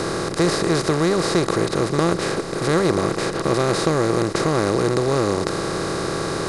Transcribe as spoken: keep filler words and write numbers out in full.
This is the real secret of much, very much, of our sorrow and trial in the world.